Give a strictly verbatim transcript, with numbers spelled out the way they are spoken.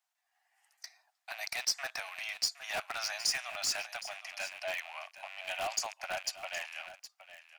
En aquests meteorits no hi ha presència d'una certa quantitat d'aigua o minerals alterats per ella.